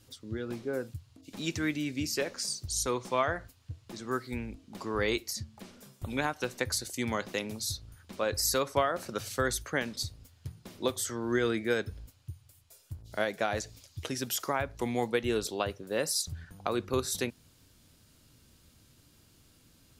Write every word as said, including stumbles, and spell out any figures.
It's really good. The E three D V six so far is working great. I'm gonna have to fix a few more things, but so far for the first print, looks really good. Alright guys, please subscribe for more videos like this. I'll be posting